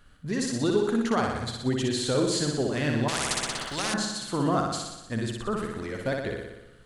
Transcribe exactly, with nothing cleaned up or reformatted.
This little contrivance, which is so simple and light, lasts for months and is perfectly effective.